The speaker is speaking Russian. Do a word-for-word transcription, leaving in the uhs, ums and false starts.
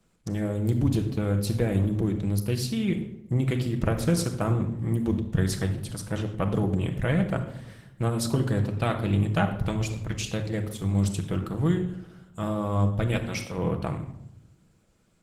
не будет тебя и не будет Анастасии, никакие процессы там не будут происходить. Расскажи подробнее про это, насколько это так или не так, потому что прочитать лекцию можете только вы. Понятно, что там